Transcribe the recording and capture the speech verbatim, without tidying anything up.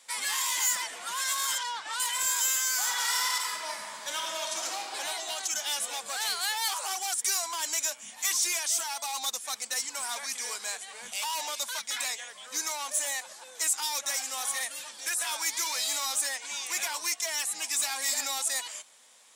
And I want you to, and I want you to ask my question. Oh, what's good, my nigga? It's G S Tribe all motherfucking day. You know how we do it, man. All motherfucking day. You know what I'm saying? It's all day, you know what I'm saying? This how we do it, you know what I'm saying? We got weak ass niggas out here, you know what I'm saying?